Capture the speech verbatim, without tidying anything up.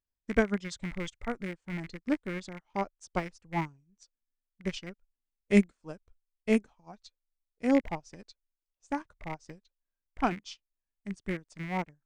The beverages composed partly of fermented liquors are hot spiced wines, bishop, egg flip, egg hot, ale posset, sack posset, punch, and spirits and water.